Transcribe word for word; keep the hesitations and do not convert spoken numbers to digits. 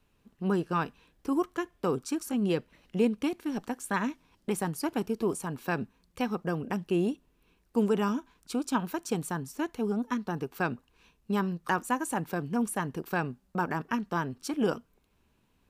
mời gọi, thu hút các tổ chức doanh nghiệp liên kết với hợp tác xã để sản xuất và tiêu thụ sản phẩm theo hợp đồng đăng ký. Cùng với đó, chú trọng phát triển sản xuất theo hướng an toàn thực phẩm, nhằm tạo ra các sản phẩm nông sản thực phẩm bảo đảm an toàn, chất lượng.